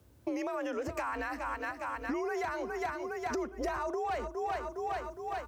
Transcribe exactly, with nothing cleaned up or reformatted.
นี่มันวันหยุดราชการนะการนะการนะรู้หรือยังรู้หรือยังหยุดยาวด้วยด้วยด้วยด้วย